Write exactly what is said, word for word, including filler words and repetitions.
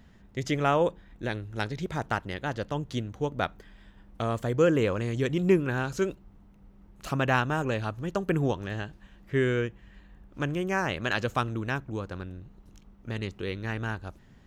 จริงๆแล้วหลังหลังจากที่ผ่าตัดเนี่ยก็อาจจะต้องกินพวกแบบเอ่อไฟเบอร์เหลวอะไรเยอะนิดนึงนะฮะซึ่งธรรมดามากเลยครับไม่ต้องเป็นห่วงนะฮะคือมันง่ายๆมันอาจจะฟังดูน่ากลัวแต่มัน manage ตัวเองง่ายมากครับ